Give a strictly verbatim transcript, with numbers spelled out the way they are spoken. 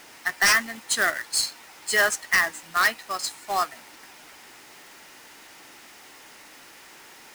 abandoned church just as night was falling.